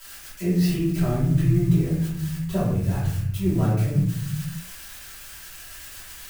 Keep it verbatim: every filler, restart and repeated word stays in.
Is he kind to you, dear? Tell me that. Do you like him?